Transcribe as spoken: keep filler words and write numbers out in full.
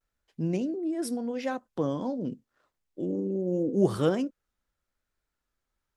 Nem mesmo no Japão, o, o ranking